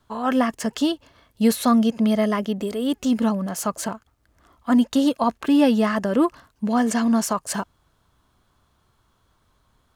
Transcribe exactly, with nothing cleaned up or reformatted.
डर लाग्छ कि यो सङ्गीत मेरा लागि धेरै तीव्र हुन सक्छ अनि केही अप्रिय यादहरू बल्झाउन सक्छ।